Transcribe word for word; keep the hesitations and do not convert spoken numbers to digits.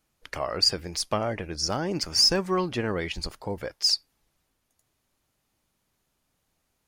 Cars have inspired the designs of several generations of Corvettes.